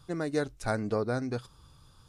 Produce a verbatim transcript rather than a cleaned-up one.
مگر تن دادن به